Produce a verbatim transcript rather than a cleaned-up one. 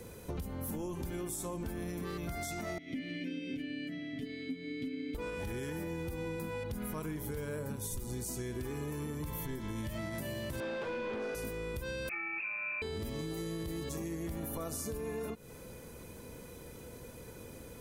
for meu somente. Eu farei versos e serei feliz, e de fazer